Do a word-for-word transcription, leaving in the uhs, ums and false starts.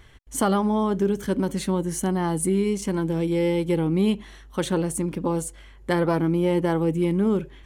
سلام و درود خدمت شما دوستان عزیز، شنونده های گرامی. خوشحال هستیم که باز در برنامه در وادی نور